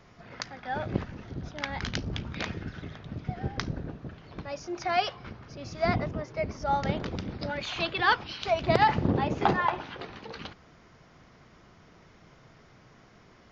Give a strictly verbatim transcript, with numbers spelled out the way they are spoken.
Like up. See that? Nice and tight. So you see that? That's going to start dissolving. You want to shake it up, shake it up, nice and nice.